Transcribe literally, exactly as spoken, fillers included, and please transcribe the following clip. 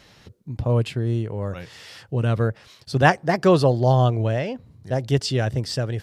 poetry or right. whatever. So that, that goes a long way. Yeah. That gets you, I think, seventy-five